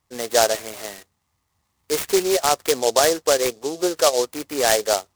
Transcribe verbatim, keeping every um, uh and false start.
करने जा रहे हैं। इसके लिए आपके मोबाइल पर एक गूगल का ओ टी पी आएगा।